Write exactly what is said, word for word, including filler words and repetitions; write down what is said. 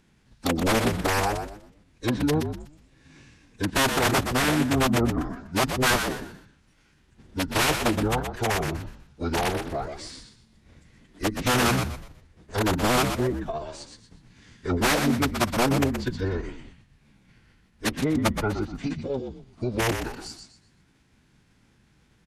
The Word of God, isn't it? In fact, I just want you to remember this lesson, that death did not come without a price. It came at a very great cost. And what we get to bring in today, it came because of people who loved us.